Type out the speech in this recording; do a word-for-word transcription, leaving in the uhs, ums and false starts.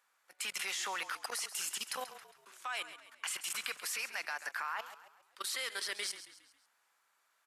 Ti dve šoli, kako se ti zdi to? Fajn. A se ti zdi kaj posebnega? Zakaj? Posebno se mi zdi.